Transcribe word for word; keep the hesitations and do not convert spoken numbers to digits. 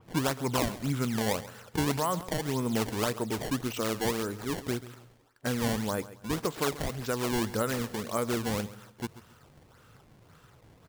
who like LeBron even more. Because LeBron's probably one of the most likable superstars that ever existed. And then, like, this is the first time he's ever really done anything other than